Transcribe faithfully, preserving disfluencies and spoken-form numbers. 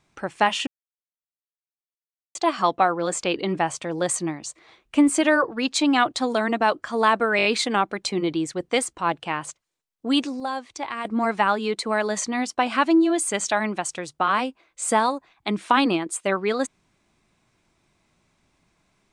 professional to help our real estate investor listeners. Consider reaching out to learn about collaboration opportunities with this podcast. We'd love to add more value to our listeners by having you assist our investors buy, sell, and finance their real estate.